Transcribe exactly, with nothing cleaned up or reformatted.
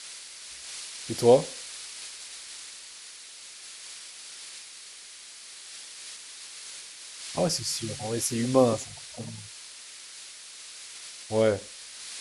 Et toi? Ah ouais, c'est sûr. En vrai, c'est humain, ça. Ouais.